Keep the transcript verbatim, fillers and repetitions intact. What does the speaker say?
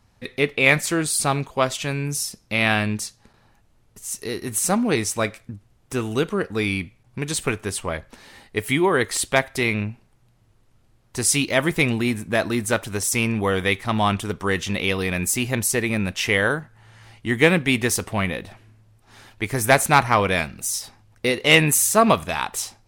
It answers some questions, and it's, in some ways, like, deliberately... Let me just put it this way. If you are expecting to see everything leads, that leads up to the scene where they come onto the bridge in Alien and see him sitting in the chair, you're going to be disappointed. Because that's not how it ends. It ends some of that,